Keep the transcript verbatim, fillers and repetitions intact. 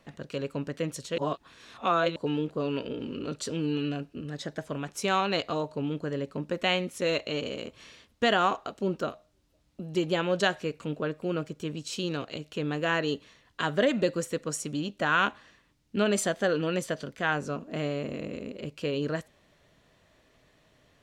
perché le competenze c'è, o ho comunque un, un, una, una certa formazione o comunque delle competenze, e, però appunto vediamo già che con qualcuno che ti è vicino e che magari avrebbe queste possibilità non è, stata, non è stato il caso, e, e che in realtà